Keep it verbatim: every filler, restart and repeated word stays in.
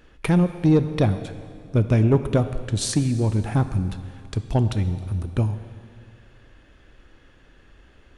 Cannot be a doubt that they looked up to see what had happened to Ponting and the dog.